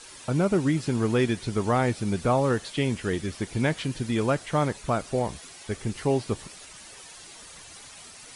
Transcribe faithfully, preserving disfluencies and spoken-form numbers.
Another reason related to the rise in the dollar exchange rate is the connection to the electronic platform that controls the